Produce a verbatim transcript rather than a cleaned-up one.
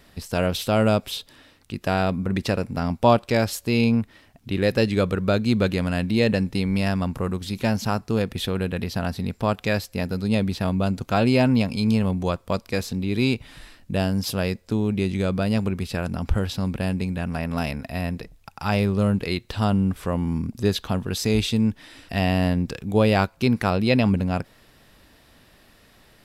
startup-startups. Kita berbicara tentang podcasting. Dileta juga berbagi bagaimana dia dan timnya memproduksikan satu episode dari Sana Sini Podcast yang tentunya bisa membantu kalian yang ingin membuat podcast sendiri. Dan setelah itu dia juga banyak berbicara tentang personal branding dan lain-lain. And I learned a ton from this conversation. And gue yakin kalian yang mendengar